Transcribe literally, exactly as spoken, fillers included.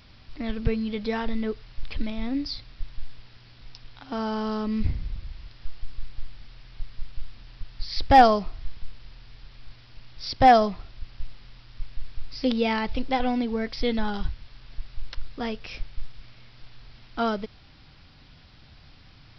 and it'll bring you to data note commands. Um, spell. Spell. So yeah, I think that only works in uh, like, uh, the